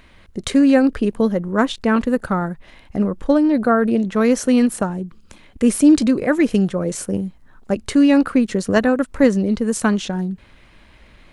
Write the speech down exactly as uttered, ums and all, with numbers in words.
The two young people had rushed down to the car and were pulling their guardian joyously inside. They seemed to do everything joyously, like two young creatures let out of prison into the sunshine.